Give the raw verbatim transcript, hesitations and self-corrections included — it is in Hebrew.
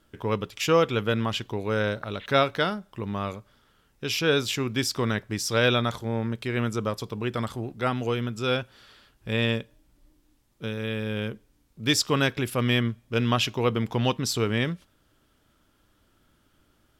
שקורה בתקשורת לבין מה שקורה על הקרקע, כלומר, יש איזשהו דיסקונקט. בישראל אנחנו מכירים את זה, בארצות הברית אנחנו גם רואים את זה. דיסקונקט לפעמים בין מה שקורה במקומות מסוימים,